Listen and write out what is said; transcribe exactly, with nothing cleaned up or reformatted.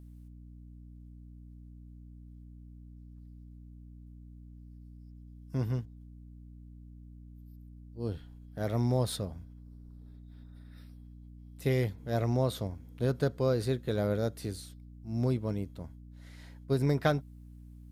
Ujú. Uy, hermoso. Sí, hermoso. Yo te puedo decir que la verdad sí es muy bonito. Pues me encanta.